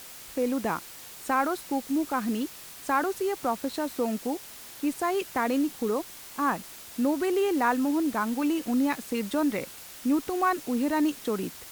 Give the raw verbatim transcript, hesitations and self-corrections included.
ᱯᱷᱮᱞᱩᱫᱟ, ᱥᱟᱬᱮᱥ ᱠᱩᱠᱢᱩ ᱠᱟᱹᱦᱱᱤ, ᱥᱟᱬᱮᱥᱤᱭᱟᱹ ᱯᱨᱚᱯᱷᱮᱥᱚᱨ ᱥᱚᱝᱠᱩ, ᱠᱤᱥᱟᱹᱤᱡ ᱛᱟরিᱬᱤ ᱠᱷᱩᱲᱳ ᱟᱨ ᱱᱳᱵᱮᱞᱤᱭᱟᱹ ᱞᱟᱞᱢᱳᱦᱚᱱ ᱜᱟᱝᱜᱩᱞᱤ ᱩᱱᱤᱭᱟᱜ ᱥᱤᱨᱡᱚᱱ ᱨᱮ ᱧᱩᱛᱩᱢᱟᱱ ᱩᱭᱦᱟᱹᱨᱟᱱᱤᱡ ᱪᱚᱨᱤᱛ ᱾